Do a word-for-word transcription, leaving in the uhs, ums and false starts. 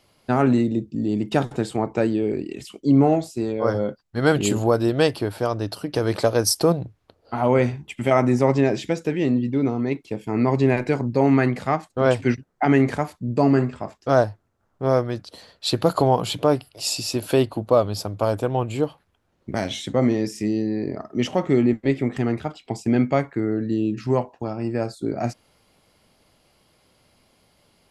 En général, les, les- les- les cartes, elles sont à taille, euh, elles sont immenses et, Ouais. euh, Mais même, tu et- vois des mecs faire des trucs avec la redstone. ah ouais, tu peux faire des ordinateurs. Je sais pas si t'as vu, il y a une vidéo d'un mec qui a fait un ordinateur dans Minecraft où tu Ouais, peux jouer à Minecraft dans Minecraft. ouais. Ouais, mais t- je sais pas comment, je sais pas si c'est fake ou pas, mais ça me paraît tellement dur. Bah, je sais pas, mais c'est. Mais je crois que les mecs qui ont créé Minecraft, ils pensaient même pas que les joueurs pourraient arriver à ce, à